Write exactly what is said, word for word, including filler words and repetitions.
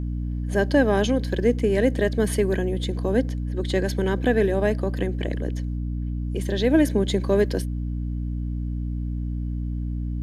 Zato je važno utvrditi je li tretman siguran i učinkovit, zbog čega smo napravili ovaj Cochrane pregled. Istraživali smo učinkovitost